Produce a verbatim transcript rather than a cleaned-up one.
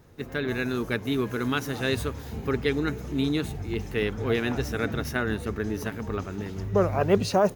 Está el verano educativo, pero más allá de eso, porque algunos niños este, obviamente se retrasaron en su aprendizaje por la pandemia. Bueno, ANEP ya